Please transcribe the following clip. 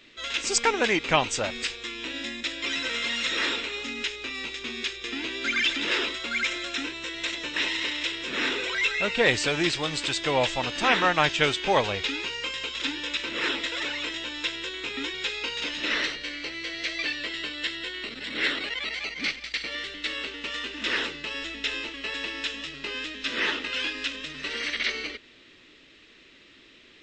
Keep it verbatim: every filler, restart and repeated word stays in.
It's just kind of a neat concept. Okay, so these ones just go off on a timer, and I chose poorly.